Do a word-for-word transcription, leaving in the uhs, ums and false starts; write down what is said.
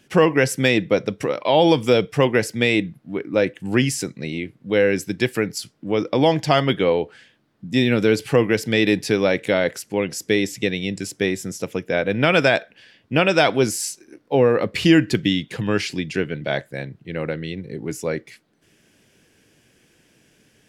progress made, but the pro- all of the progress made w- like recently, whereas the difference was a long time ago. You know, there's progress made into like uh, exploring space, getting into space, and stuff like that, and none of that, none of that was or appeared to be commercially driven back then. You know what I mean? It was like